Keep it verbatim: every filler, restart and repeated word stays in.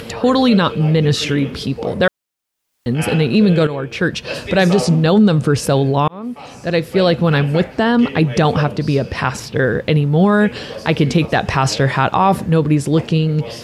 totally not ministry people. They're and they even go to our church, but I've just known them for so long that I feel like when I'm with them, I don't have to be a pastor anymore. I can take that pastor hat off. Nobody's looking